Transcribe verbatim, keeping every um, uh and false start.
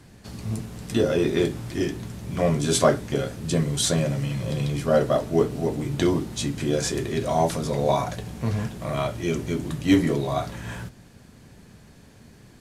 Yeah, it, it, it normally, just like uh, Jimmy was saying, I mean, and he's right about what, what we do with G P S, it, it offers a lot. Mm-hmm. uh, it, it will give you a lot.